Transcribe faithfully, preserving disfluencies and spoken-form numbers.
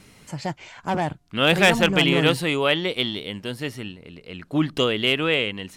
allá. A ver, no deja de ser peligroso igual el entonces el, el, el culto del héroe en el